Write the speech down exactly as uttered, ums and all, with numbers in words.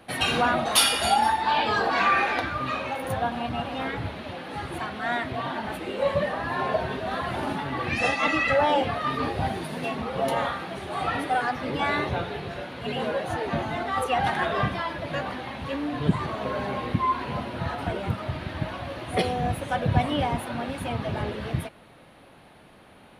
uang kalau neneknya sama sama saya. Terus tadi kue dan juga kalau antinya ini kesehatan mungkin apa ya suka dukanya ya semuanya saya udah balik.